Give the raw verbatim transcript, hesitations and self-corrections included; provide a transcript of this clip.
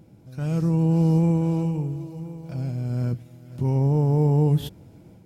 karo